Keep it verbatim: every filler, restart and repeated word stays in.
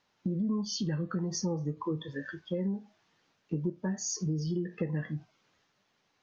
Il initie la reconnaissance des côtes africaines et dépasse les îles Canaries.